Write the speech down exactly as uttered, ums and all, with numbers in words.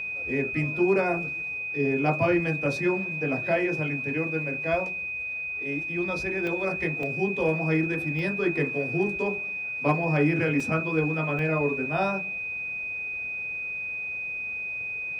eh, pintura, eh, la pavimentación de las calles al interior del mercado eh, y una serie de obras que en conjunto vamos a ir definiendo y que en conjunto vamos a ir realizando de una manera ordenada.